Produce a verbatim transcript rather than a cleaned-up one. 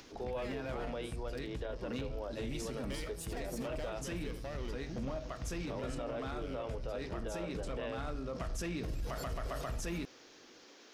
kowa mai wanda ya datar da mu a daidai wannan lokaci da albarka au moins partir normal partir normal partir partir